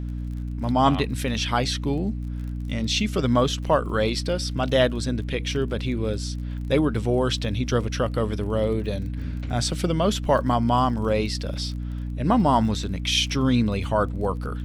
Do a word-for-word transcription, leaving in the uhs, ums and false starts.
My mom wow. didn't finish high school, and she, for the most part, raised us. My dad was in the picture, but he was, they were divorced, and he drove a truck over the road. And uh, so for the most part, my mom raised us. And my mom was an extremely hard worker.